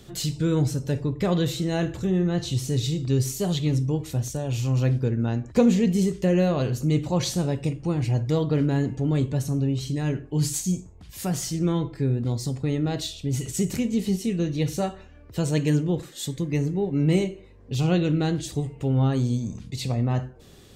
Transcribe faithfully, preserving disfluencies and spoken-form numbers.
Un petit peu, on s'attaque au quart de finale. Premier match, il s'agit de Serge Gainsbourg face à Jean-Jacques Goldman. Comme je le disais tout à l'heure, mes proches savent à quel point j'adore Goldman. Pour moi, il passe en demi-finale aussi facilement que dans son premier match. Mais c'est très difficile de dire ça face à Gainsbourg, surtout Gainsbourg. Mais Jean-Jacques Goldman, je trouve pour moi, il, je sais pas, il m'a